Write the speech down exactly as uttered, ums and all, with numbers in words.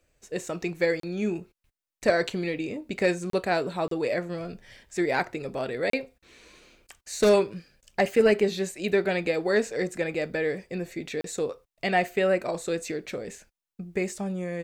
is something very new to our community, because look at how the way everyone is reacting about it, right? So I feel like it's just either going to get worse or it's going to get better in the future. So, and I feel like also it's your choice based on your